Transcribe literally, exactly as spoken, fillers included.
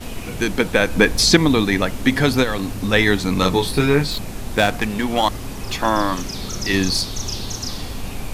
but that, that similarly, like, because there are layers and levels to this, that the nuance term is